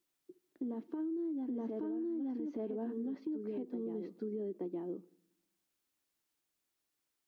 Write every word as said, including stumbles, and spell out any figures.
La fauna de la, la, reserva, fauna de la reserva no ha sido objeto de un estudio detallado.